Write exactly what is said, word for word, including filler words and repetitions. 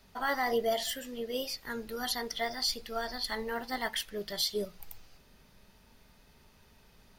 Constava de diversos nivells amb dues entrades situades al nord de l'explotació.